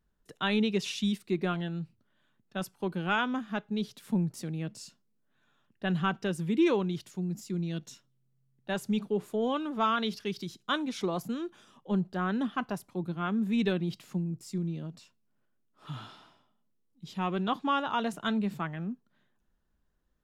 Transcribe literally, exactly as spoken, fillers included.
Einiges schiefgegangen. Das Programm hat nicht funktioniert. Dann hat das Video nicht funktioniert. Das Mikrofon war nicht richtig angeschlossen und dann hat das Programm wieder nicht funktioniert. Ich habe nochmal alles angefangen.